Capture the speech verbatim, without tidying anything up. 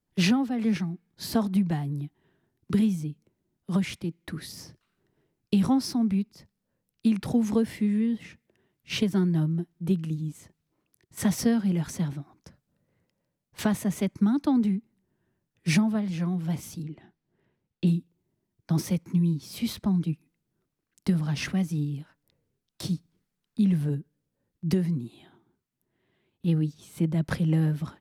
Jean Valjean sort du bagne, brisé, rejeté de tous. Errant sans but, il trouve refuge chez un homme d'église. Sa sœur est leur servante. Face à cette main tendue, Jean Valjean vacille et, dans cette nuit suspendue, devra choisir qui il veut devenir. Et oui, c'est d'après l'œuvre